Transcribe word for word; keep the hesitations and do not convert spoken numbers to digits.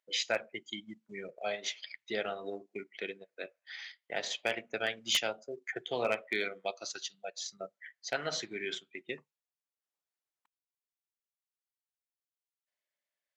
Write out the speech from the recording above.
işler pek iyi gitmiyor. Aynı şekilde diğer Anadolu kulüplerinin de. Yani Süper Lig'de ben gidişatı kötü olarak görüyorum makas açılma açısından. Sen nasıl görüyorsun peki?